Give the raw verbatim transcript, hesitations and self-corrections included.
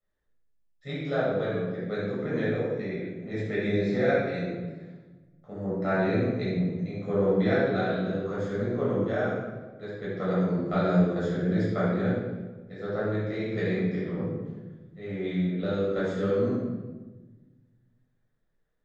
Sí, claro, bueno, te cuento primero eh, mi experiencia en, como tal en, en, en Colombia, la, la educación en Colombia respecto a la, cul- a la educación en España es totalmente diferente, ¿no? Eh, la educación